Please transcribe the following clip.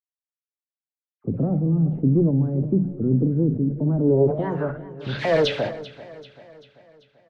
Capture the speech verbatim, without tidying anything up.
Петра знає, що діва має суть придружити померлого князя Михайлича.